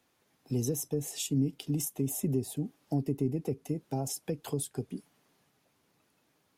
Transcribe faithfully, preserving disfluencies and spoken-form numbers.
Les espèces chimiques listées ci-dessous ont été détectées par spectroscopie.